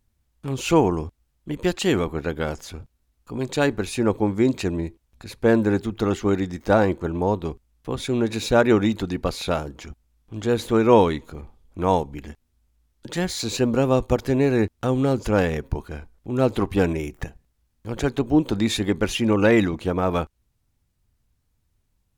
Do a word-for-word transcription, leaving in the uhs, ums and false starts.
Non solo, mi piaceva quel ragazzo. Cominciai persino a convincermi che spendere tutta la sua eredità in quel modo fosse un necessario rito di passaggio, un gesto eroico, nobile. Jess sembrava appartenere a un'altra epoca, un altro pianeta. A un certo punto disse che persino lei lo chiamava